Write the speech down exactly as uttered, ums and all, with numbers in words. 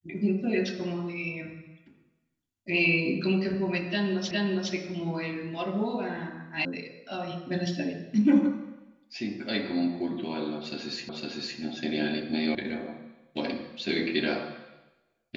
Siento es como de, eh, como que fomentan, no sé, no sé, como el morbo a, a de, ay, bueno, está bien. Sí, hay como un culto a los asesinos, asesinos seriales medio, pero bueno, se ve que era